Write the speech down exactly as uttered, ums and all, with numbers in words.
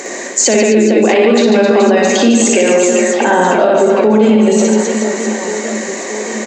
So we're able to work on those key skills uh, of recording this